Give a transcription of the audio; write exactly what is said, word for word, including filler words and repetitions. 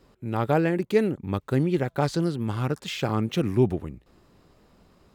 ناگالینڈ کین مقٲمی رقاصن ہنٛز مہارت تہٕ شان چھےٚ لُبہ وٕنۍ ۔